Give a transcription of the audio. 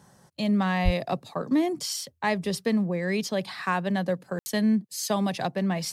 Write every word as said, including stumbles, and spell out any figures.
in my apartment, I've just been wary to like have another person so much up in my